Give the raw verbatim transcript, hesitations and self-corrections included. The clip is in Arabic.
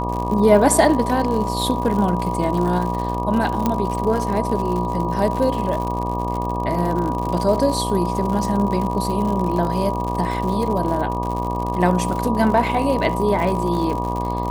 يا بسأل بتاع السوبر ماركت يعني، ما هما هما بيكتبوها ساعات في ال في الهايبر آم، بطاطس، ويكتبوا مثلا بين قوسين لو هي تحمير ولا لا. لو مش مكتوب جنبها حاجة يبقى دي عادي